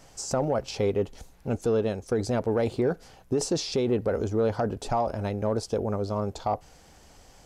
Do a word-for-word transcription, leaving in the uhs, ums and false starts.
somewhat shaded and fill it in. For example, right here, this is shaded but it was really hard to tell, and I noticed it when I was on top.